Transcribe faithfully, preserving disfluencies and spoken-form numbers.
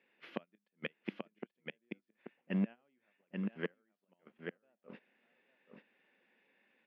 funded to make funded to make these, and now you have like and very small, very